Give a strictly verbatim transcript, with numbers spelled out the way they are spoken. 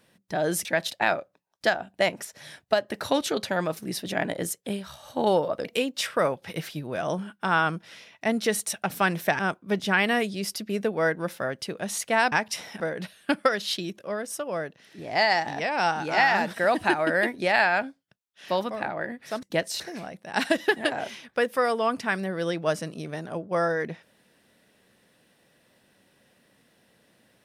does stretched out. Duh, thanks. But the cultural term of loose vagina is a whole other... A trope, if you will. Um, and just a fun fact. Uh, vagina used to be the word referred to a scabbard or a sheath or a sword. Yeah. Yeah. Yeah. Uh, girl power. Yeah. Vulva power. Something Something like that. Yeah. But for a long time, there really wasn't even a word